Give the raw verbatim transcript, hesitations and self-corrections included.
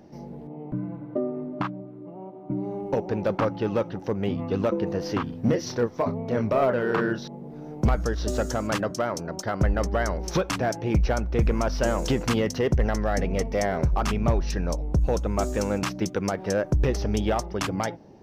Open the book, you're looking for me, you're looking to see Mister Fucking Butters. My verses are coming around, I'm coming around. Flip that page, I'm digging my sound. Give me a tip and I'm writing it down. I'm emotional, holding my feelings deep in my gut. Pissing me off with your mic